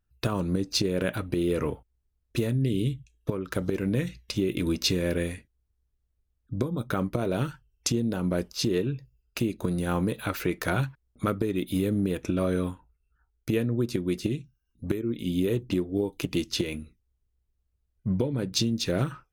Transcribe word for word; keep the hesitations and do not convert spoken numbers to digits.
taun me cere abiro, pien ni pol kabedone tye i wi cere. Boma Kampala tye namba acel ki kunyao me Afrika ma bedo iye mit loyo, pien wici wici bedo iye diwor ki diceng. Boma Jinja